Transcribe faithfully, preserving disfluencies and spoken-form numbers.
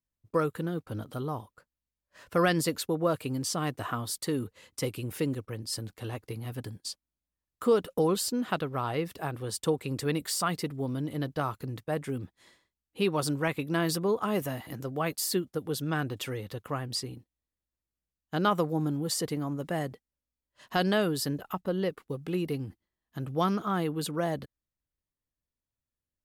broken open at the lock. Forensics were working inside the house too, taking fingerprints and collecting evidence. Kurt Olsen had arrived and was talking to an excited woman in a darkened bedroom. He wasn't recognizable either in the white suit that was mandatory at a crime scene. Another woman was sitting on the bed. Her nose and upper lip were bleeding, and one eye was red.